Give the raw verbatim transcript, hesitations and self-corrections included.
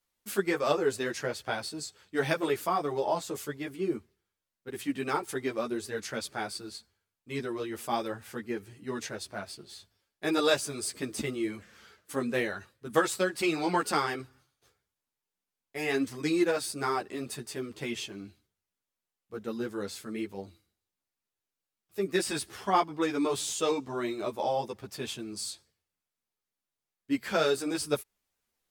Forgive others their trespasses, your heavenly Father will also forgive you. But if you do not forgive others their trespasses, neither will your Father forgive your trespasses. And the lessons continue from there. But verse thirteen, one more time. And lead us not into temptation, but deliver us from evil. I think this is probably the most sobering of all the petitions. Because, and this is the